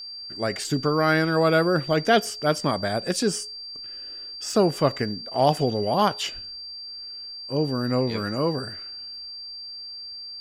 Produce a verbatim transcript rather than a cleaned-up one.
like Super Ryan or whatever. Like that's that's not bad. It's just so fucking awful to watch over and over yep. and over.